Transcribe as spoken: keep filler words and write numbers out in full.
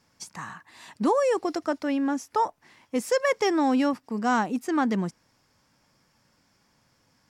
した。どういうことかと言いますと、すべてのお洋服がいつまでも